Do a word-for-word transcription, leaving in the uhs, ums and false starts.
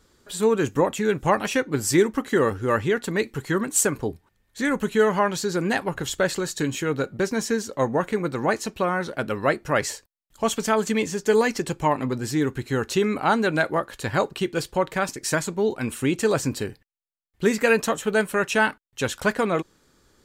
This episode is brought to you in partnership with ZeroProcure, who are here to make procurement simple. ZeroProcure harnesses a network of specialists to ensure that businesses are working with the right suppliers at the right price. Hospitality Meets is delighted to partner with the ZeroProcure team and their network to help keep this podcast accessible and free to listen to. Please get in touch with them for a chat. Just click on their